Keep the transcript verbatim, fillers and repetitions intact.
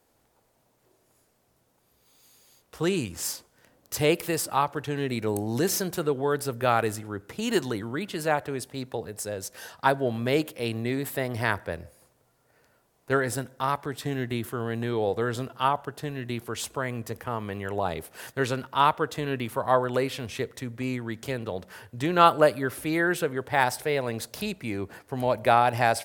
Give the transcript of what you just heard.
Please take this opportunity to listen to the words of God as he repeatedly reaches out to his people and says, I will make a new thing happen. There is an opportunity for renewal. There is an opportunity for spring to come in your life. There's an opportunity for our relationship to be rekindled. Do not let your fears of your past failings keep you from what God has